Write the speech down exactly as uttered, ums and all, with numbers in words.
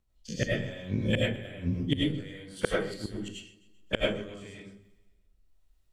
and, and, and give them service which everyone